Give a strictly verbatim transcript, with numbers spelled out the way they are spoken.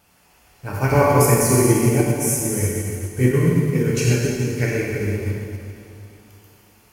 Nafarroako zainzuri gehienak zioen, Perun edo Txinatik elkarri egiten dute.